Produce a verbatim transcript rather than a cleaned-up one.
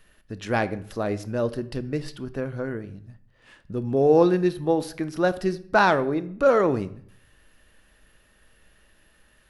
The dragonflies melted to mist with their hurrying. The mole in his moleskins left his barrowing burrowing.